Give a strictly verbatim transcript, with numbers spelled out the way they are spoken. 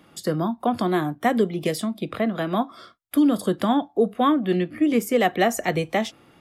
Justement, quand on a un tas d'obligations qui prennent vraiment tout notre temps au point de ne plus laisser la place à des tâches